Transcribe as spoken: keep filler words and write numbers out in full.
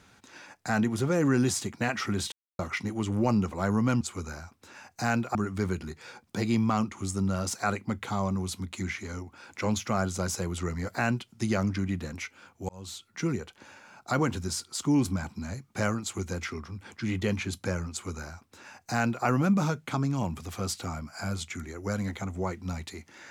And it was a very realistic, naturalist production. It was wonderful. I remember we were there. And I remember it vividly. Peggy Mount was the nurse, Alec McCowan was Mercutio, John Stride, as I say, was Romeo, and the young Judi Dench was Juliet. I went to this school's matinee, parents with their children. Judi Dench's parents were there. And I remember her coming on for the first time as Juliet, wearing a kind of white nightie.